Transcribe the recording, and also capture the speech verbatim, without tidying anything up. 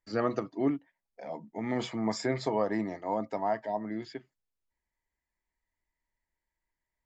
زي ما انت بتقول، هم مش ممثلين صغيرين يعني. هو انت معاك عمرو يوسف.